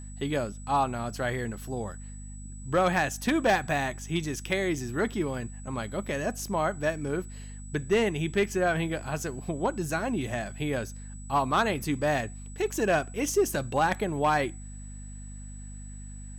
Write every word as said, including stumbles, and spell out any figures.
He goes, oh, no, it's right here in the floor. Bro has two backpacks. He just carries his rookie one. I'm like, okay, that's smart. Vet move. But then he picks it up and he goes, I said, well, what design do you have? He goes, oh, mine ain't too bad. Picks it up. It's just a black and white